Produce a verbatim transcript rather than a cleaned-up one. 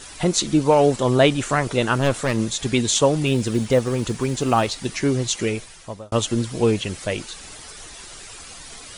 Hence it devolved on Lady Franklin and her friends to be the sole means of endeavouring to bring to light the true history of her husband's voyage and fate.